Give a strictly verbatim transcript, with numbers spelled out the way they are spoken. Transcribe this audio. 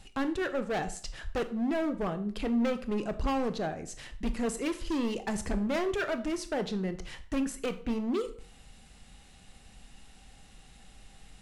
under arrest, but no one can make me apologize, because if he, as commander of this regiment, thinks it beneath